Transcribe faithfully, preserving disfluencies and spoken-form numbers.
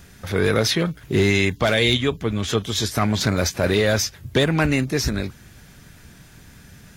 Federación. Eh, para ello, pues nosotros estamos en las tareas permanentes en el